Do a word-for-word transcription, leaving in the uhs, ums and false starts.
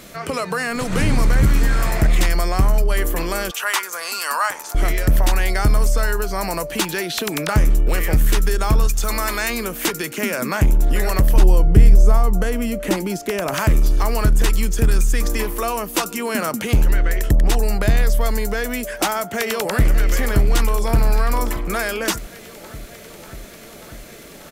Pull up brand new Beamer, baby. I came a long way from lunch trays and eating rice. Huh. Phone ain't got no service, I'm on a P J shooting dice. Went from fifty dollars to my name to fifty K a night. You wanna fuck with a big Zod, baby, you can't be scared of heights. I wanna take you to the sixtieth floor and fuck you in a pink. Come here, baby. Move them bags for me, baby, I'll pay your rent. Tinted windows on the rentals, nothing less.